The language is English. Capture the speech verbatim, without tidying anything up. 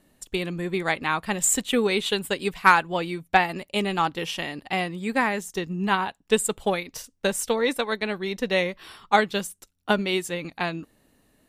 be in a movie right now, kind of situations that you've had while you've been in an audition, and you guys did not disappoint. The stories that we're going to read today are just amazing, and